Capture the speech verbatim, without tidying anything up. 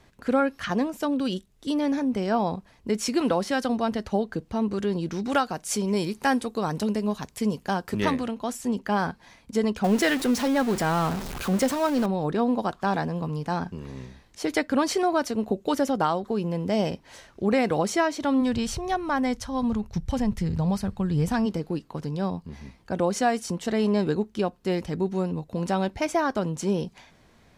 그럴 가능성도 있기는 한데요. 근데 지금 러시아 정부한테 더 급한 불은 이 루블화 가치는 일단 조금 안정된 것 같으니까 급한 예. 불은 껐으니까 이제는 경제를 좀 살려보자. 경제 상황이 너무 어려운 것 같다라는 겁니다. 음. 실제 그런 신호가 지금 곳곳에서 나오고 있는데 올해 러시아 실업률이 십 년 만에 처음으로 구 퍼센트 넘어설 걸로 예상이 되고 있거든요. 그러니까 러시아에 진출해 있는 외국 기업들 대부분 뭐 공장을 폐쇄하든지